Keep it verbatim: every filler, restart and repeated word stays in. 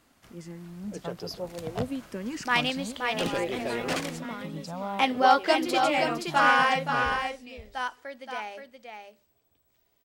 Jeżeli nic wam to słowo nie mówi, to nie szkodzi. My name is my name is mine. And welcome to Channel five News. Thought for the day.